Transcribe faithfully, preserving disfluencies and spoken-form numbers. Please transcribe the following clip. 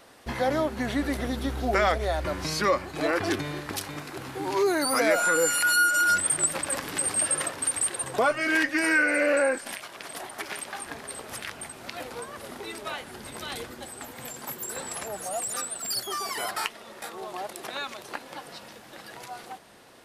Игорек бежит и глядикует рядом. Все, не один. Ой, бля. Поехали. Поберегись!